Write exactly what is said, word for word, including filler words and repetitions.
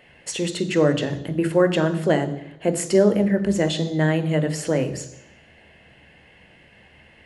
to Georgia, and before John fled, had still in her possession nine head of slaves.